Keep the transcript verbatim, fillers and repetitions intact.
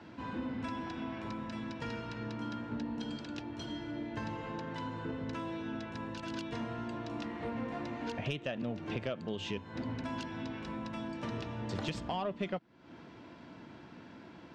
I hate that no pickup bullshit. Just auto pickup.